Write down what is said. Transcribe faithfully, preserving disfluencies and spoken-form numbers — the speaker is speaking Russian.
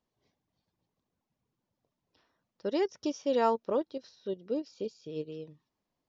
турецкий сериал против судьбы все серии